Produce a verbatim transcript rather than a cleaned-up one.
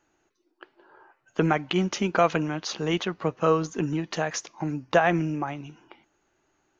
The McGuinty government later proposed a new tax on diamond mining.